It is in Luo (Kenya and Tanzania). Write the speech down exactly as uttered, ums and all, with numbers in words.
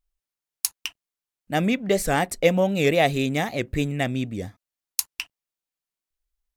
Namib Desert ema ong'ere ahinya e piny Namibia.